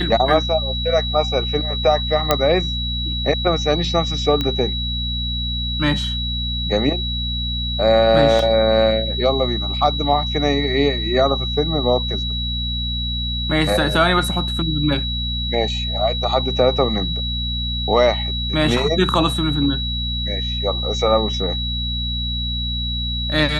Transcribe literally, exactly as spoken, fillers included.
حلو يعني حلو. مثلا قلت لك مثلا الفيلم بتاعك فيه احمد عز، انت ما تسالنيش نفس السؤال ده تاني. ماشي. جميل. ماشي. آه يلا بينا لحد ما واحد فينا ي- ي- يعرف الفيلم يبقى هو الكسبان. ماشي، ث- آه ثواني بس احط فيلم في دماغي. ماشي، عد لحد ثلاثة ونبدأ. واحد ماشي، اتنين. حطيت خلاص فيلم في دماغي. ماشي، يلا اسأل أول سؤال. آه